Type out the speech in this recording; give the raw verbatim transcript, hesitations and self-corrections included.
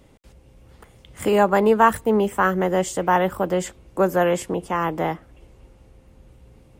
خیابانی وقتی میفهمه داشته برای خودش گزارش میکرده